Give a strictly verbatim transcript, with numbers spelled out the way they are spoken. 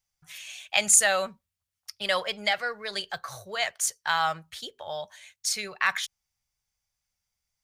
And so, you know, it never really equipped um, people to actually